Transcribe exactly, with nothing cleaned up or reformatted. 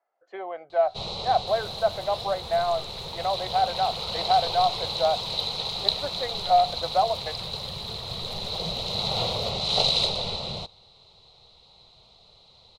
too, and uh, yeah, players stepping up right now, and you know they've had enough. They've had enough. It's uh, interesting uh, development.